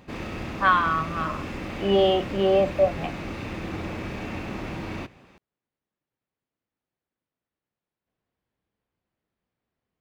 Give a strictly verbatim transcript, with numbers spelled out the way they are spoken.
हाँ हाँ, ये ये तो है।